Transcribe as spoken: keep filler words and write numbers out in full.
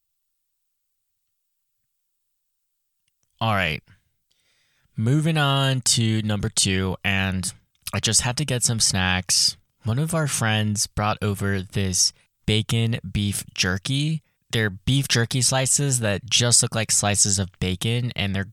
All right. Moving on to number two, and I just had to get some snacks. One of our friends brought over this bacon beef jerky. They're beef jerky slices that just look like slices of bacon, and they're